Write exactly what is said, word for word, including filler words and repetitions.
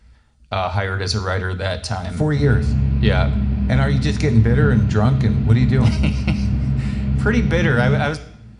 uh, hired as a writer that time. Four years. Yeah. And are you just getting bitter and drunk, and what are you doing? Pretty bitter. I, I was